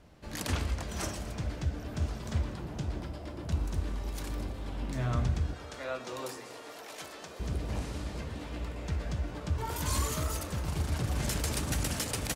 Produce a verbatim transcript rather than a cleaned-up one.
Ja. Era doze.